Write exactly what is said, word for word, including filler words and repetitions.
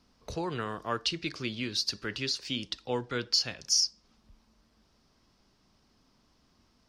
Corner are typically used to produce feet or birds' heads.